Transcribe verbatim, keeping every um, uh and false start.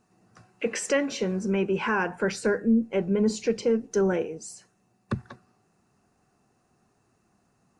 Extensions may be had for certain administrative delays.